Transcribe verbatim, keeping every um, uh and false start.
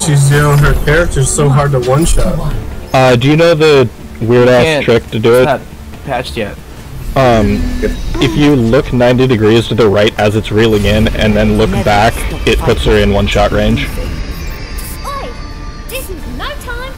She's, you know, her character's so hard to one-shot. Uh, do you know the weird-ass trick to do it? It's not patched yet. Um, if you look ninety degrees to the right as it's reeling in, and then look back, it puts her in one-shot range.